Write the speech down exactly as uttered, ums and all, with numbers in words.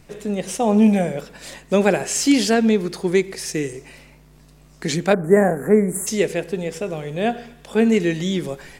Tenir ça en une heure. Donc voilà, si jamais vous trouvez que c'est que j'ai pas bien réussi à faire tenir ça dans une heure, prenez le livre